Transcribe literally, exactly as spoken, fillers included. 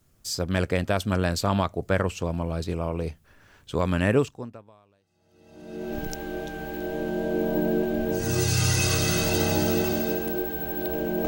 Se melkein täsmälleen sama kuin perussuomalaisilla oli Suomen eduskuntavaaleissa.